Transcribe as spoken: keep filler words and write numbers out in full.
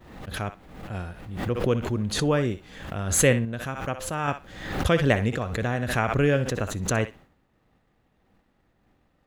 นะครับรบกวนคุณช่วยเซ็นนะครับรับทราบถ้อยแถลงนี้ก่อนก็ได้นะครับเรื่องจะตัดสินใจ